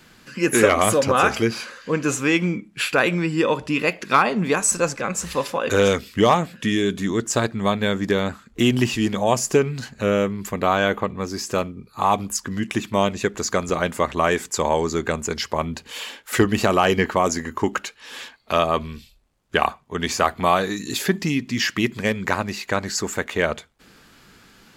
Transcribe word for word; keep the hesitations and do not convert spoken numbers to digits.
jetzt ja, am Sommer. Und deswegen steigen wir hier auch direkt rein. Wie hast du das Ganze verfolgt? Äh, ja, die, die Uhrzeiten waren ja wieder ähnlich wie in Austin. Ähm, von daher konnte man sich dann abends gemütlich machen. Ich habe das Ganze einfach live zu Hause, ganz entspannt, für mich alleine quasi geguckt. Ähm, ja, und ich sag mal, ich finde die, die späten Rennen gar nicht, gar nicht so verkehrt.